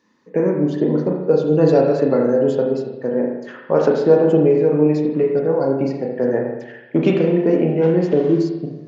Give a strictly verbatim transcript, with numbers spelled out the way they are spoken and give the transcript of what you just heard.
Sector में दूसरे मतलब दस गुना ज़्यादा से बढ़ रहा है जो सर्विस सेक्टर है और सबसे ज़्यादा जो मेजर रोल इसमें प्ले कर रहा है वो आईटी सेक्टर है। क्योंकि कहीं न कहीं इंडिया में सर्विस